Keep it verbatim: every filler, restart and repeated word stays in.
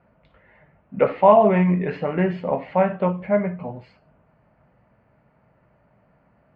The following is a list of phytochemicals.